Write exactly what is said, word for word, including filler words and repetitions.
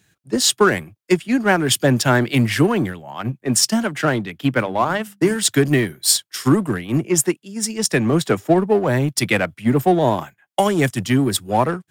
This spring, if you'd rather spend time enjoying your lawn instead of trying to keep it alive, there's good news. TruGreen is the easiest and most affordable way to get a beautiful lawn. All you have to do is water,